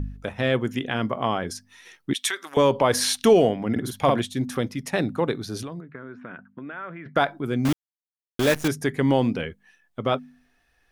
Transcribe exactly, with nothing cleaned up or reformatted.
The Hare with the Amber Eyes, which took the world by storm when it was published in twenty ten. God, it was as long ago as that. Well, now he's back with a new Letters to Commando about